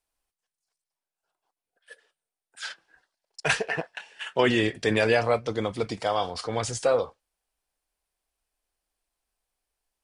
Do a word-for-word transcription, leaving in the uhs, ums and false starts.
Oye, tenía ya rato que no platicábamos. ¿Cómo has estado?